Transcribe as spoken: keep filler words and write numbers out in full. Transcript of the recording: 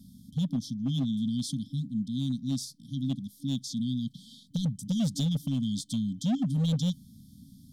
people should really, you know, sort of hunt them down, at least have a look at the flicks, you know, like, that, those dinner photos, dude, do you, I mean, do you,